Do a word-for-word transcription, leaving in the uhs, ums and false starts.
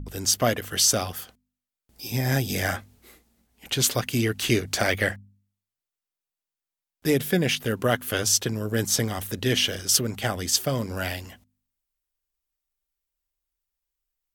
in spite of herself. Yeah, yeah. You're just lucky you're cute, Tiger. They had finished their breakfast and were rinsing off the dishes when Callie's phone rang.